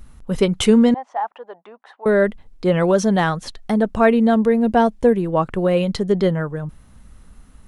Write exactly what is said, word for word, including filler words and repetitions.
Within two minutes after the Duke's word, dinner was announced, and a party numbering about thirty walked away into the dinner room.